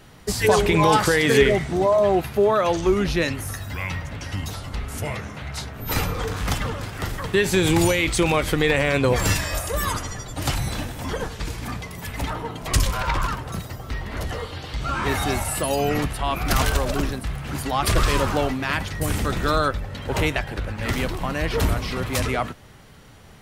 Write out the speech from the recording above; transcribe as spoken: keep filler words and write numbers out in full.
Fucking go crazy. Blow for illusions. This is way too much for me to handle. This is so tough now for illusions. He's lost the fatal blow. Match point for Gur. Okay, that could have been maybe a punish. I'm not sure if he had the opportunity.